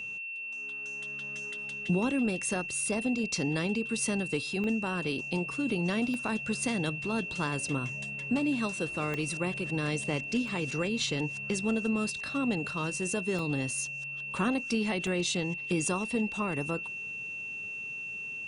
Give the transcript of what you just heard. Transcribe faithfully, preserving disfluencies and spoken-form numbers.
Water makes up seventy to ninety percent of the human body, including ninety-five percent of blood plasma. Many health authorities recognize that dehydration is one of the most common causes of illness. Chronic dehydration is often part of a